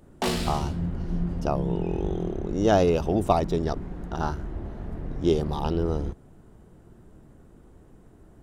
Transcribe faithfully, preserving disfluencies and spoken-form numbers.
啊，就因為好快進入啊夜晚啊嘛。